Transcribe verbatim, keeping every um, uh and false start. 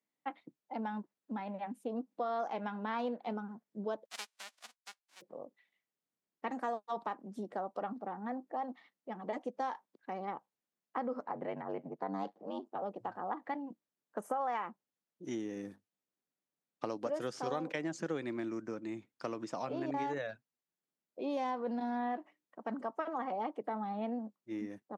emang main yang simple, emang main, emang buat gitu. Kan kalau P U B G, kalau perang-perangan kan yang ada kita kayak, aduh adrenalin kita naik nih, kalau kita kalah kan kesel ya. Iya. Kalau buat Terus seru-seruan kalau, kayaknya seru ini main Ludo nih, kalau bisa online iya, gitu ya. Iya benar, kapan-kapan lah ya kita main. Iya.